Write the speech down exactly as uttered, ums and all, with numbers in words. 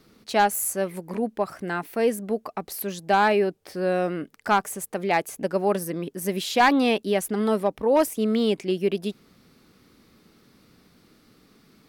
Сейчас в группах на Facebook обсуждают, как составлять договор завещания, и основной вопрос, имеет ли юридическое